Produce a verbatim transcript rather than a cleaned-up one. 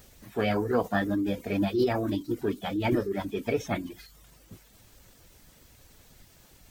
fue a Europa, donde entrenaría a un equipo italiano durante tres años.